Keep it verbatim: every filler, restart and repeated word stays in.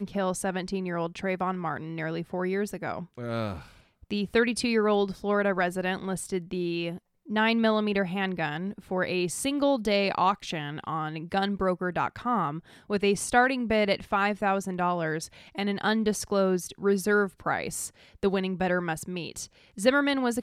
and kill seventeen-year-old Trayvon Martin nearly four years ago. Ugh. The thirty-two-year-old Florida resident listed the nine millimeter handgun for a single-day auction on gun broker dot com with a starting bid at five thousand dollars and an undisclosed reserve price the winning bidder must meet. Zimmerman was